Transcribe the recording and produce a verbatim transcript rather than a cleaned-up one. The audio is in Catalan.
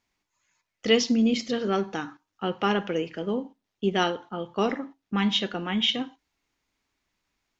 Tres ministres d'altar, el pare predicador, i dalt el cor, manxa que manxa...